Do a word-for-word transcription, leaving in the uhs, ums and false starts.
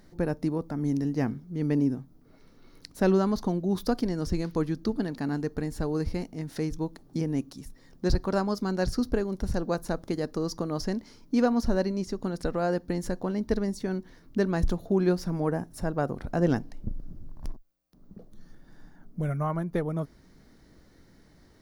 operativo también del Jam. Bienvenido. Saludamos con gusto a quienes nos siguen por YouTube, en el canal de Prensa U D G, en Facebook y en X. Les recordamos mandar sus preguntas al WhatsApp que ya todos conocen y vamos a dar inicio con nuestra rueda de prensa con la intervención del maestro Julio Zamora Salvador. Adelante. Bueno, nuevamente, bueno,